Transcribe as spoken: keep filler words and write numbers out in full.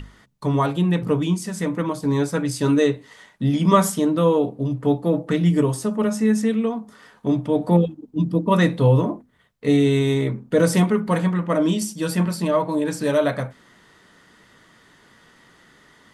Como alguien de provincia, siempre hemos tenido esa visión de Lima siendo un poco peligrosa, por así decirlo, un poco, un poco de todo. Eh, pero siempre, por ejemplo, para mí, yo siempre soñaba con ir a estudiar a la